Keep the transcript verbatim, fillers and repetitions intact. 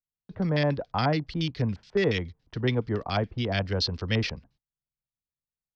the command ipconfig to bring up your I P address information.